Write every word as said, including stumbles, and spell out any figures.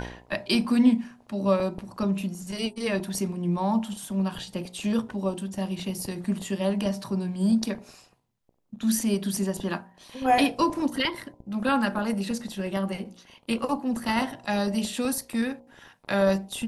euh, est connu pour, euh, pour, comme tu disais, euh, tous ses monuments, toute son architecture, pour euh, toute sa richesse culturelle, gastronomique, tous ces, tous ces aspects-là. Et Ouais. au contraire, donc là on a parlé des choses que tu regardais, et au contraire, euh, des choses que euh, tu